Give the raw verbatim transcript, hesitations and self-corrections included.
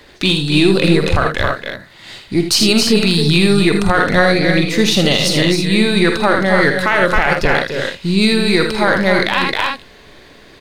be you and your partner. Your team could be you, your partner, your nutritionist, your, you, your partner, your chiropractor, you, your partner, your act.